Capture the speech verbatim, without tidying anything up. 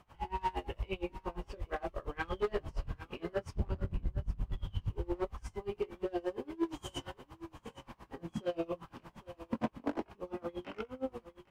add a plastic wrap around it, and this one looks like it does. And so, so we'll remove